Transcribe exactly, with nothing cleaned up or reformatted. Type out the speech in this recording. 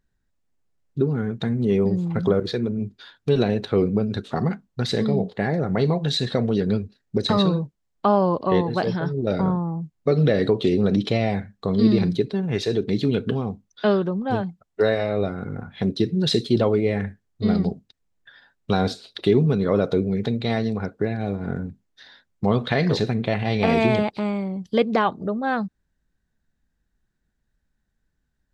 Đúng rồi, tăng nhiều hoặc Ừ. là sẽ mình, với lại thường bên thực phẩm á nó sẽ có Ừ. một cái là máy móc nó sẽ không bao giờ ngưng bên sản xuất á. Ờ. Ờ. Thì Ờ nó vậy sẽ có hả? Ờ. là vấn đề câu chuyện là đi ca, còn như đi hành Ừ. chính á, thì sẽ được nghỉ chủ nhật đúng không. Ừ đúng Nhưng rồi. thật ra là hành chính nó sẽ chia đôi ra, là Ừ. một là kiểu mình gọi là tự nguyện tăng ca, nhưng mà thật ra là mỗi một tháng mình sẽ Cũng tăng ca hai ngày chủ nhật. à à linh động đúng không?